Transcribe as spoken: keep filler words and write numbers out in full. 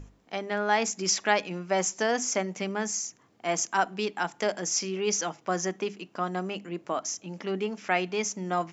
analysts described investor sentiments as upbeat after a series of positive economic reports including Friday's